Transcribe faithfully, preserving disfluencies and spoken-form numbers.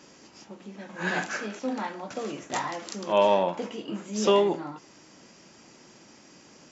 Forgive me. So my motto is that I have to oh. take it easy. So, and, uh,